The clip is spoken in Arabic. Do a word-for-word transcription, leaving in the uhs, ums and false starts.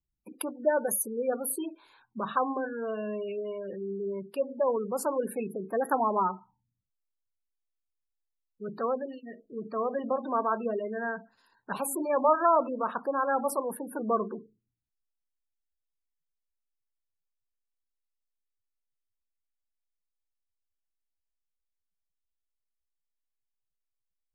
الكبده بس اللي هي بصي بحمر الكبده والبصل والفلفل ثلاثه مع بعض، والتوابل والتوابل برضو مع بعضيها، لان انا بحس ان هي بره بيبقى حاطين عليها بصل وفلفل برضو.